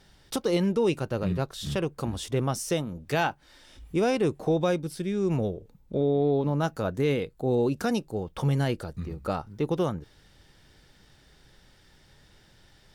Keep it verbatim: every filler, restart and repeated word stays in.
ちょっと縁遠い方がいらっしゃるかもしれませんが、うん、いわゆる購買物流網の中でこういかにこう止めないかっていうか、うん、っていうことなんです。